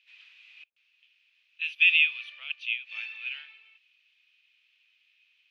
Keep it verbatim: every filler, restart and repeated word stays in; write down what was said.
This video was brought to you by the letter